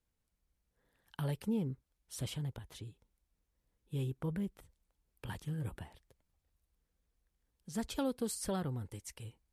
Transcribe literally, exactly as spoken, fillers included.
Ale k nim Saša nepatří. Její pobyt platil Robert. Začalo to zcela romanticky.